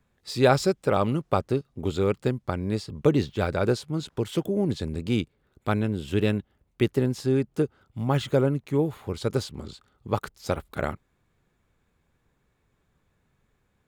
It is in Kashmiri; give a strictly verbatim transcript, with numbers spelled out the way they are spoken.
سیاست تر٘اونہٕ پتہٕ گُزٲر تٔمۍ پنٛنس بٔڑس جادادس منٛز پُرسکون زِنٛدگی، پنٛنٮ۪ن زُرٮ۪ن پیٚترٮ۪ن سۭتۍ تہٕ مشغلن کٮ۪و فُرصتس منٛز وقت صرف کران۔